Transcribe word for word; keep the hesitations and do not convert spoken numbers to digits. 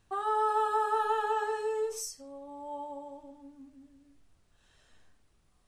My soul,